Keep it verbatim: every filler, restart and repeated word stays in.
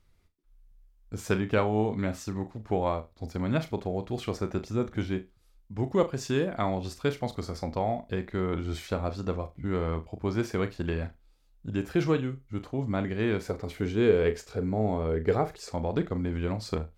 Salut Caro, merci beaucoup pour euh, ton témoignage, pour ton retour sur cet épisode que j'ai beaucoup apprécié à enregistrer. Je pense que ça s'entend et que je suis ravi d'avoir pu euh, proposer. C'est vrai qu'il est, il est très joyeux, je trouve, malgré euh, certains sujets euh, extrêmement euh, graves qui sont abordés, comme les violences euh,